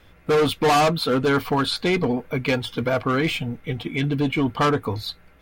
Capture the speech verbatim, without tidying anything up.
Those blobs are therefore stable against evaporation into individual particles.